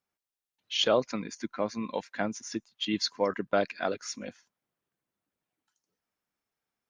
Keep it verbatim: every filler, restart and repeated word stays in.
Shelton is the cousin of Kansas City Chiefs quarterback Alex Smith.